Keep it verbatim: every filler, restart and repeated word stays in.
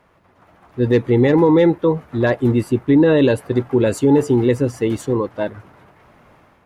Desde el primer momento, la indisciplina de las tripulaciones inglesas se hizo notar.